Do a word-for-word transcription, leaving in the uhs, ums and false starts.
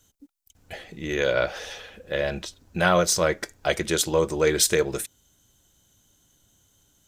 Yeah, and now it's like I could just load the latest stable. Def-